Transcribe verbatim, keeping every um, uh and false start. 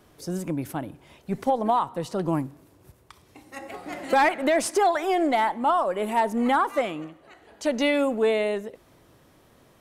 So this is going to be funny. You pull them off, they're still going, right? They're still in that mode. It has nothing to do with